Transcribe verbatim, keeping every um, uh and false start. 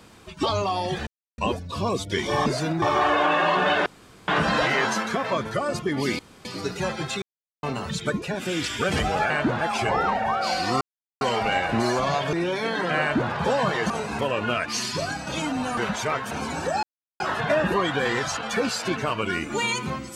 Hello. Of Cosby. It's Cup of Cosby Week. The cappuccino on us, but cafes brimming with action, romance, and boy, it's full of nuts. Good chocolate. Every day it's tasty comedy. With